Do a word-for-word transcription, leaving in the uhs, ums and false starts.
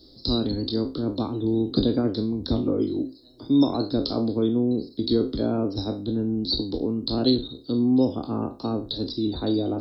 ታሪክ ኢትዮጵያ ባዕሉ ከደጋግም ካሎ እዩ ሕማቕ ኣጋጣሚ ኮይኑ ኢትዮጵያ ዝሕብንን ጽቡቕን ታሪኽ እሞ ከዓ ኣብ ትሕቲ ሓያላት